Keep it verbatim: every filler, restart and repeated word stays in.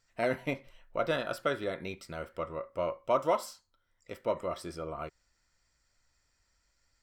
Well, I don't. I suppose we don't need to know if Bod, Bod, Bod Ross, if Bob Ross is alive.